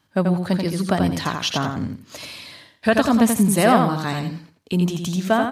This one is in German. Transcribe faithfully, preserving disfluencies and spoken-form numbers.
Hörbuch könnt ihr super in den Tag starten. Hört doch am besten selber mal rein in die Diva